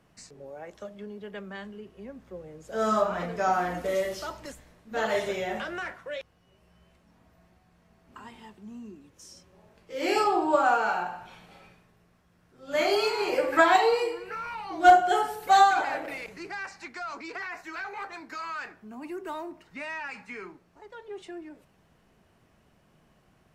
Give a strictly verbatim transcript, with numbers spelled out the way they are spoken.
More. I thought you needed a manly influence. Oh my god, bitch. Stop this. Bad idea. I'm not crazy. I have needs. Ew! Lady, right? No! What the fuck? He has to go. He has to. I want him gone. No, you don't. Yeah, I do. Why don't you show your